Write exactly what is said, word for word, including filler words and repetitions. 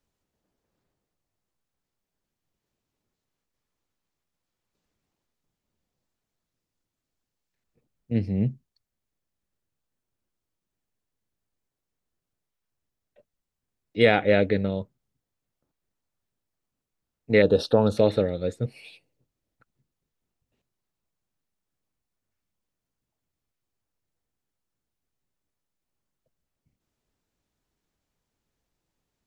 Mhm. Ja, ja, genau. Ja, der Strong Sorcerer, weißt du?